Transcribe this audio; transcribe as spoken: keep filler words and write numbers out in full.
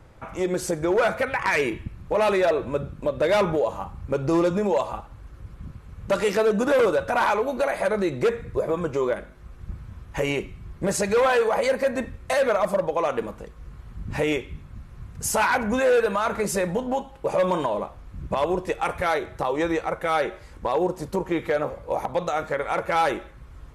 iyo masagawaa ka dhacay walaalayaal ma dagaal buu ahaa ma dawladnimo ahaa daqiiqada gudahooda qaraxa lagu galay xeradii geb waxba ma joogaan haye masagawaa wax yar kadib eber afar boqol aa dhimatay haye saacad gudaheeda ma arkaysa budbud waxba ma noola baabuurtii arkaay taawiyadii arkaay baabuurtii turkiga keena oo xabadda aan karin arkaay